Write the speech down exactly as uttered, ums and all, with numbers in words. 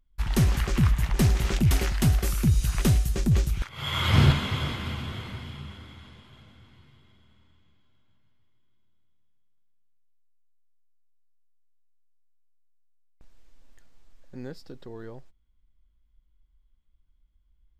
In this tutorial,